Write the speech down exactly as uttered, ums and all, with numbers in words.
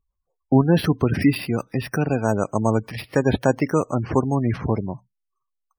Una superfície és carregada amb electricitat estàtica en forma uniforme.